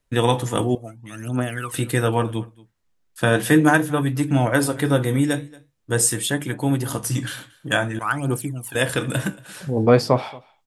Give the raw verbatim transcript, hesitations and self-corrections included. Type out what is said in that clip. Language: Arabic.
يغلطوا في ابوهم، يعني هم يعملوا فيه كده برضو. فالفيلم عارف لو بيديك موعظة كده جميلة، بس بشكل كوميدي خطير يعني اللي عملوا فيهم في الاخر ده. والله صح.